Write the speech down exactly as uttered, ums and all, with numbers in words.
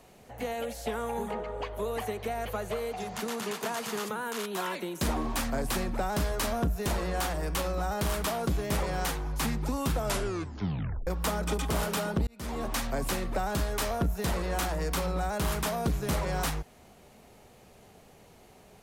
É o chão, você quer fazer de tudo pra chamar minha atenção. Vai sentar nervosinha, rebolar nervosinha. Se tu tá eu parto pras amiguinhas. Vai sentar nervosinha, rebolar nervosinha.